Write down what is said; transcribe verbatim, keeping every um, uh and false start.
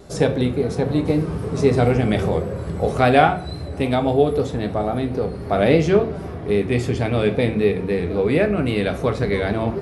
se aplique, se apliquen y se desarrollen mejor. Ojalá tengamos votos en el Parlamento para ello. Eh, de eso ya no depende del gobierno ni de la fuerza que ganó